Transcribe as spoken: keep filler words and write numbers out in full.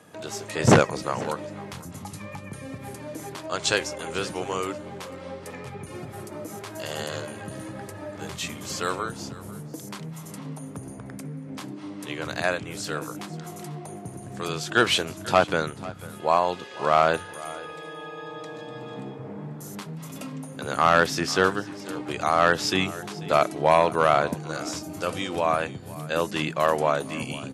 Just in case that one's not working. Uncheck invisible mode. And then choose servers. You're going to add a new server. For the description, type in Wild Ride. And then I R C server. It will be I R C dot wild ride. And that's W Y L D R Y D E